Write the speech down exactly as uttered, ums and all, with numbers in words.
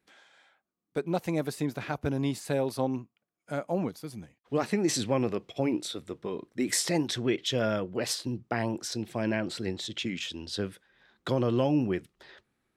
But nothing ever seems to happen, and he sails on uh, onwards, doesn't he? Well, I think this is one of the points of the book, the extent to which uh, Western banks and financial institutions have gone along with